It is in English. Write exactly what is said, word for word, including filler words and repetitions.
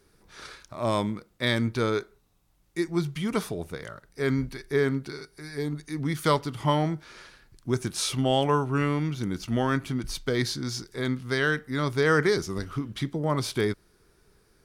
Um, and uh, it was beautiful there. And, and, and we felt at home with its smaller rooms and its more intimate spaces. And there, you know, there it is. Like, who, people want to stay